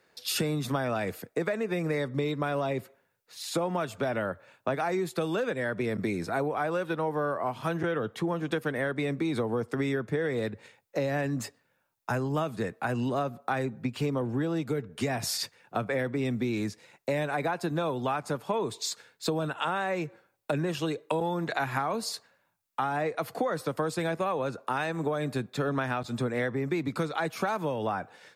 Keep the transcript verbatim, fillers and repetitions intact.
changed my life. If anything, they have made my life so much better. Like, I used to live in Airbnbs. I, I lived in over one hundred or two hundred different Airbnbs over a three-year period, and I loved it. I loved, I became a really good guest of Airbnbs, and I got to know lots of hosts. So when I initially owned a house, I, of course, the first thing I thought was, I'm going to turn my house into an Airbnb because I travel a lot.